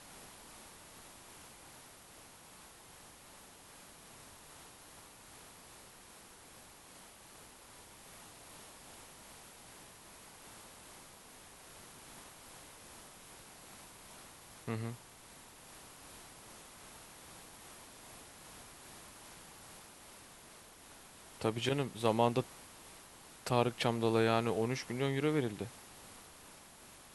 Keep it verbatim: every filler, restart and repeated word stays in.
Hı hı. Tabii canım, zamanında Tarık Çamdal'a yani on üç milyon euro verildi.